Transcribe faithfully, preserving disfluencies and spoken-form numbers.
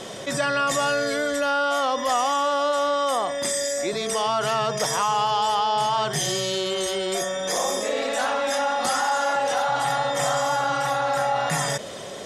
जनवल्लभा Girivardhari